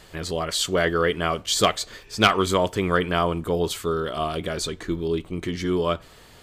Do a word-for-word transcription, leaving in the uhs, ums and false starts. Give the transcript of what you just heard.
has a lot of swagger right now. It sucks. It's not resulting right now in goals for uh, guys like Kubalik and Kajula.